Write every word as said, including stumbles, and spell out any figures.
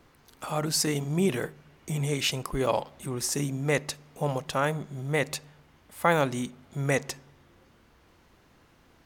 how to say meter in Haitian Creole. You will say met. One more time, met. Finally, met.